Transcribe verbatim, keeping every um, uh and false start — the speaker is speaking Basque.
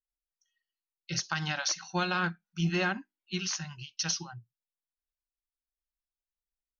Espainiara zihoala bidean hil zen itsasoan.